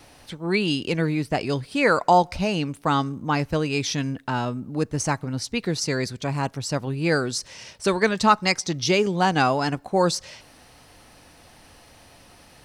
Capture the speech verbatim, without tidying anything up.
three interviews that you'll hear all came from my affiliation um, with the Sacramento Speakers Series, which I had for several years. So we're going to talk next to Jay Leno. And of course,